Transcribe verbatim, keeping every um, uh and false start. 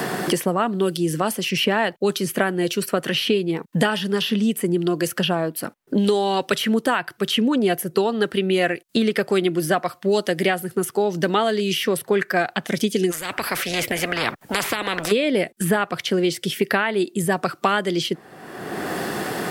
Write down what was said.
Эти слова многие из вас ощущают очень странное чувство отвращения. Даже наши лица немного искажаются. Но почему так? Почему не ацетон, например, или какой-нибудь запах пота, грязных носков, да мало ли еще сколько отвратительных запахов есть на Земле? На самом деле запах человеческих фекалий и запах падалища